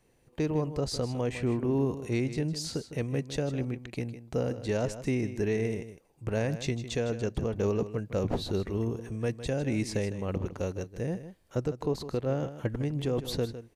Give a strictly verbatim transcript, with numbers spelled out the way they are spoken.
ಕೊಟ್ಟಿರುವಂಥ some assured agents M H R ಲಿಮಿಟ್ಗಿಂತ ಜಾಸ್ತಿ ಇದ್ದರೆ ಬ್ರಾಂಚ್ ಇನ್ಚಾರ್ಜ್ ಅಥವಾ development officer M H R E sign ಮಾಡಬೇಕಾಗತ್ತೆ. ಅದಕ್ಕೋಸ್ಕರ ಅಡ್ಮಿನ್ ಜಾಬ್ಸಲ್ಲಿ